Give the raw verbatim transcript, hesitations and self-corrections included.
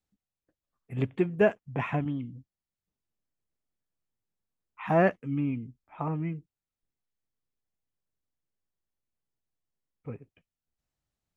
اللي بتبدأ بحميم. حاء ميم حاميم. طيب.